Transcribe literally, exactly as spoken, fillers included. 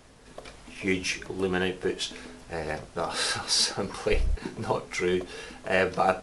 huge lumen outputs. Uh, that's simply not true, uh, but